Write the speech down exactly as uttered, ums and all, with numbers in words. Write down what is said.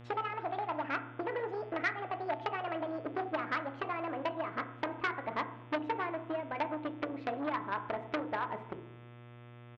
शिवराम हेगडेवर्यः इडुगुञ्जी महागणपति यक्षगानमण्डली इत्यस्याः यक्षगानमण्डल्याः संस्थापकः यक्षगानस्य बडगुतिट्टु शैल्याः प्रस्तोता अस्ति।